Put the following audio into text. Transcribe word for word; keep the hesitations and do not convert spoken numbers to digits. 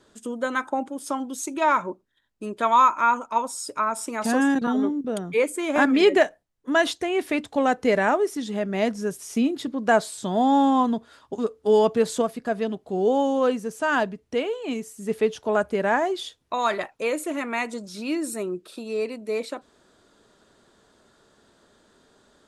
ajuda na compulsão do cigarro. Então, a, a, a- assim, associando Caramba. esse remédio. Amiga, mas tem efeito colateral esses remédios assim, tipo dá sono, ou, ou a pessoa fica vendo coisa, sabe? Tem esses efeitos colaterais? Olha, esse remédio dizem que ele deixa